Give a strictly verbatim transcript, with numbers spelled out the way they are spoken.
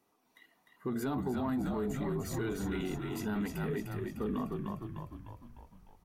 For example, wine poetry was certainly Islamic heritage, but not